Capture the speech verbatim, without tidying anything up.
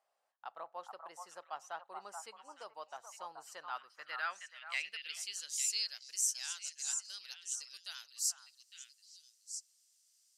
A proposta precisa passar por uma segunda votação no Senado Federal e ainda precisa ser apreciada pela Câmara dos Deputados.